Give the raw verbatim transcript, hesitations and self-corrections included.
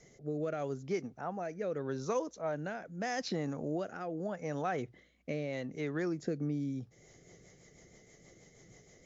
with what I was getting. I'm like, yo, the results are not matching what I want in life. And it really took me